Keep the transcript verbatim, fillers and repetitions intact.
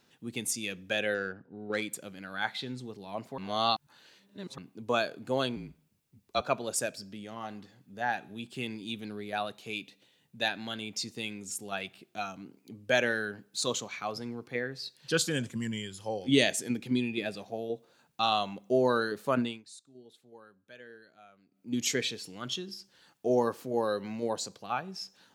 we can see a better rate of interactions with law enforcement. But going a couple of steps beyond that, we can even reallocate that money to things like um, better social housing repairs. Just in the community as a whole. Yes, in the community as a whole. Um, or funding schools for better um, nutritious lunches or for more supplies.